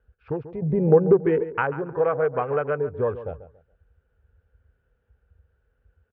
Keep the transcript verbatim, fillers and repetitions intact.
ষষ্ঠীর দিন মণ্ডপে আয়োজন করা হয় বাংলা গানের জলসা।